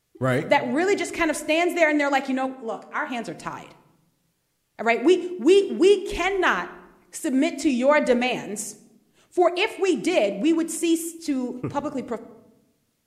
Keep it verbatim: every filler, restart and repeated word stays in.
right, that really just kind of stands there and they're like, you know, look, our hands are tied. All right, we we we cannot submit to your demands, for if we did, we would cease to publicly pro-